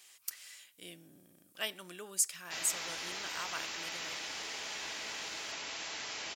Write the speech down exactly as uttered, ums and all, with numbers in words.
Øhm, rent numerologisk har jeg altså været inde og arbejde med det.